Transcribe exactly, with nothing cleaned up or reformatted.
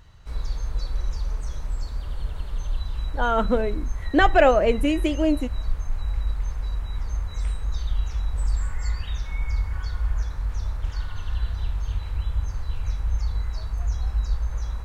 Ay. No, pero en sí sigo insistiendo.